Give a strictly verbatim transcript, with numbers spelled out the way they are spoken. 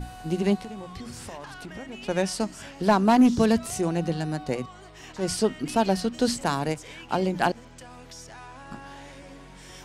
diventeremo più forti proprio attraverso la manipolazione della materia, cioè so, farla sottostare alle, alle